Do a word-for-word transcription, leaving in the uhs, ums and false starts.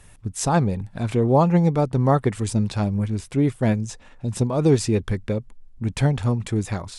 But Simon, after wandering about the market for some time with his three friends and some others he had picked up, returned home to his house.